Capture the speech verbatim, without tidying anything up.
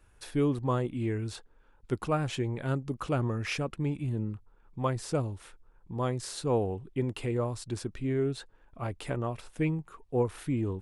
filled my ears. The clashing and the clamor shut me in. Myself, my soul, in chaos disappears. I cannot think or feel